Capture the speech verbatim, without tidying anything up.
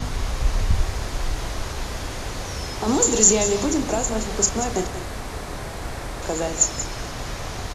А мы с друзьями будем праздновать выпускной, сказать.